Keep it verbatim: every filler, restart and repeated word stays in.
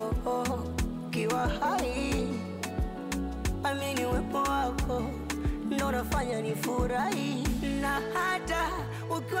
oh, kiwa hai. Amini uwepo wako ndo nafanya nifurahi, na hata